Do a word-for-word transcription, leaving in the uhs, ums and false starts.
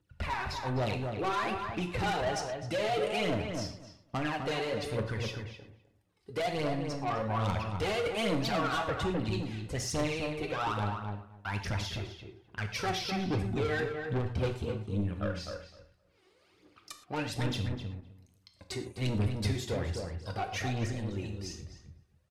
pass away. Why? Because dead ends are not dead ends for a Christian. Dead ends are mirage. Dead ends are an opportunity to say to God, I trust you. I trust you with where you're taking the universe. I want to just mention two, two stories about trees and leaves.